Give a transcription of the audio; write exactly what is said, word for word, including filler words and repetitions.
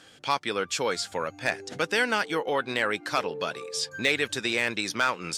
popular choice for a pet. But they're not your ordinary cuddle buddies. Native to the Andes Mountains,